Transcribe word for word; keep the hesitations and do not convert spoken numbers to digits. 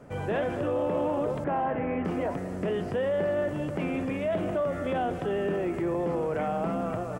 De sus caricias el sentimiento me hace llorar.